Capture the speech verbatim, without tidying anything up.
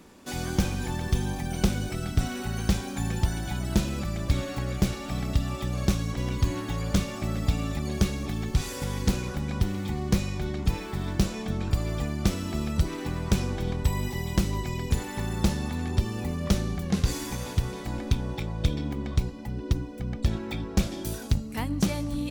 看见你